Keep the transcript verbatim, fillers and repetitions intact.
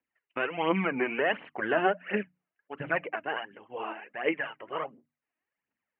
فالمهم ان الناس كلها متفاجئه بقى، اللي هو ده ايه ده، ده ضربه.